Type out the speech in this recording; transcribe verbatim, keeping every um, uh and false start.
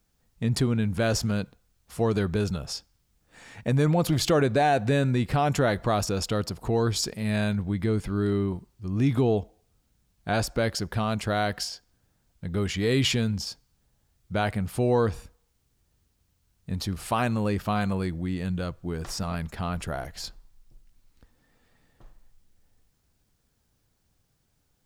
into an investment for their business. And then once we've started that, then the contract process starts, of course, and we go through the legal aspects of contracts, negotiations, back and forth, into finally, finally, we end up with signed contracts.